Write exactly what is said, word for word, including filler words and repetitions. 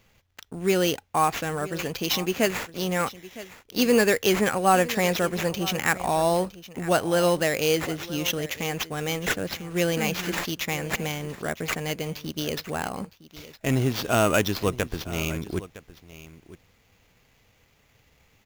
really awesome representation, because, you know, even though there isn't a lot of trans representation at all, what little there is is usually trans women, so it's really nice to see trans men represented in T V as well. And his, uh, I just looked up his name, which